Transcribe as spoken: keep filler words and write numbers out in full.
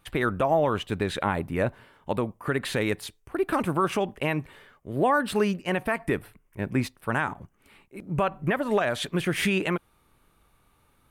taxpayer dollars to this idea, although critics say it's pretty controversial and largely ineffective, at least for now. But nevertheless, Mister Xi and